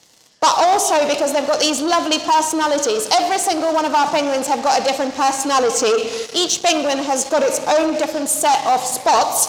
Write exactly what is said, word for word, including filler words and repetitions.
but also because they've got these lovely personalities. Every single one of our penguins have got a different personality. Each penguin has got its own different set of spots